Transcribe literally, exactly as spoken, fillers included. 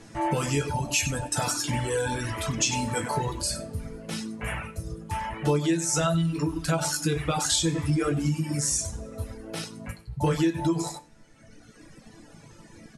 با یه حکم تخلیه تو جیب کت، با یه زن رو تخت بخش دیالیز، با یه دخ